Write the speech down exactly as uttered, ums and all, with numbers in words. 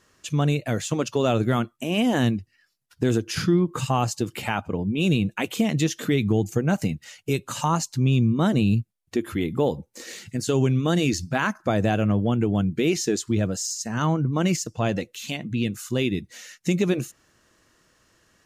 money or so much gold out of the ground, and there's a true cost of capital, meaning I can't just create gold for nothing. It cost me money to create gold. And so when money is backed by that on a one-to-one basis, we have a sound money supply that can't be inflated. Think of inflation